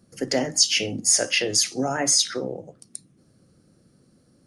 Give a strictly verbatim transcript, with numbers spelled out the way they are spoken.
for dance tunes such as Rye Straw.